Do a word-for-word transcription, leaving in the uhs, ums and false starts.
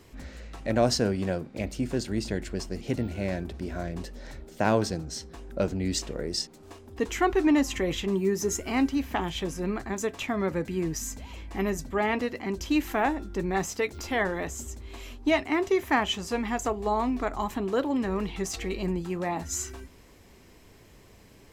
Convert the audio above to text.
And also, you know, Antifa's research was the hidden hand behind thousands of news stories. The Trump administration uses anti-fascism as a term of abuse and has branded Antifa domestic terrorists. Yet anti-fascism has a long but often little-known history in the U S.